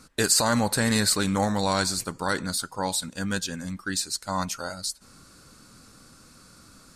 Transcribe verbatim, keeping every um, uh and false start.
It simultaneously normalizes the brightness across an image and increases contrast.